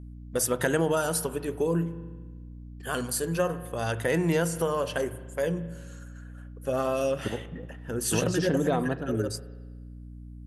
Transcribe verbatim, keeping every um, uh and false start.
بس بكلمه بقى يا اسطى فيديو كول على الماسنجر، فكأني يا اسطى شايفه، فاهم؟ ف هو هو السوشيال ميديا السوشيال ميديا دخلت في حياتنا قوي يا عامة اسطى.